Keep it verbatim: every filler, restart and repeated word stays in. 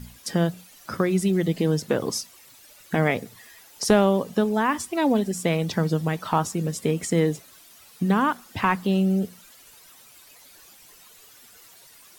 to crazy, ridiculous bills. All right. So the last thing I wanted to say in terms of my costly mistakes is not packing